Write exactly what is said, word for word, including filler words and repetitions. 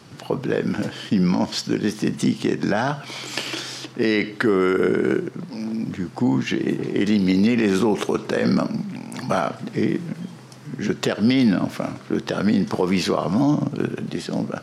problème immense de l'esthétique et de l'art, et que du coup j'ai éliminé les autres thèmes. Bah, et je termine, enfin je termine provisoirement, euh, disons, bah,